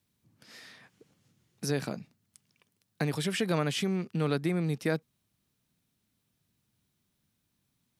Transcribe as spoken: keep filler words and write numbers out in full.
זה אחד. אני חושב שגם אנשים נולדים עם נטיית